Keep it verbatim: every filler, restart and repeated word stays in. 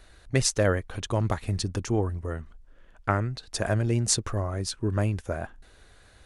Miss Derrick had gone back into the drawing-room, and, to Emmeline's surprise, remained there.